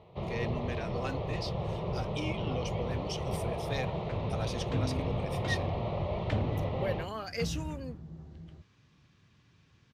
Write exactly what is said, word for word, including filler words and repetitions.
que he enumerado antes y los podemos ofrecer a las escuelas que lo precisen. Bueno, es un